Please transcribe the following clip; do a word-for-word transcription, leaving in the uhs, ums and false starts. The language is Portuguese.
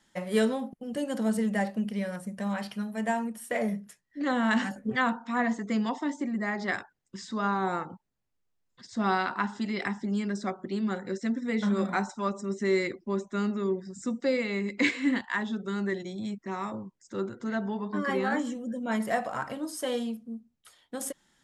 E eu não, não tenho tanta facilidade com criança, então acho que não vai dar muito certo. Ah, Mas, ah, para, você tem maior facilidade. A sua, sua, a filha, a filhinha da sua prima, eu sempre vejo aham. as fotos você postando super ajudando ali e tal, toda, toda boba com Ah, eu criança. ajudo, mas é- ah, eu não sei.